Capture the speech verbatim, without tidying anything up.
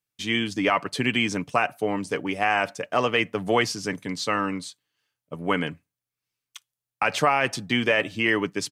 use the opportunities and platforms that we have to elevate the voices and concerns of women. I try to do that here with this